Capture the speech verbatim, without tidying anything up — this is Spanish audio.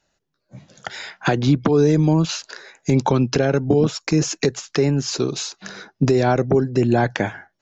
Allí podemos encontrar bosques extensos de árbol de laca.